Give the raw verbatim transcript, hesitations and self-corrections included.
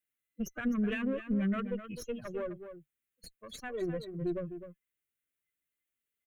Está nombrado en honor de Gisela Wolf, esposa del descubridor.